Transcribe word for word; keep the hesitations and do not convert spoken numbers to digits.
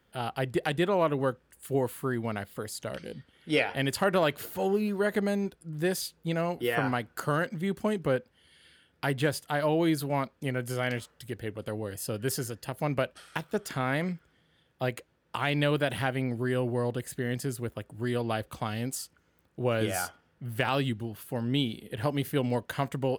uh, I, di- I did a lot of work for free when I first started. Yeah. And it's hard to like fully recommend this, you know, yeah. from my current viewpoint, but I just, I always want, you know, designers to get paid what they're worth. So this is a tough one. But at the time, like, I know that having real world experiences with like real life clients was yeah. valuable for me. It helped me feel more comfortable